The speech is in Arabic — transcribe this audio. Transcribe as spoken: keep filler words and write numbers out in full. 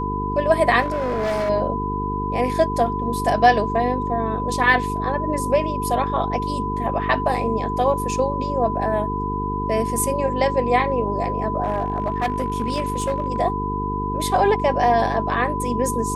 كل واحد عنده آه، يعني خطة لمستقبله، فاهم؟ فمش عارف، انا بالنسبة لي بصراحة اكيد هبقى حابة اني اتطور في شغلي وابقى في, في سينيور ليفل يعني، ويعني ابقى ابقى حد كبير في شغلي ده. مش هقولك ابقى ابقى عندي بيزنس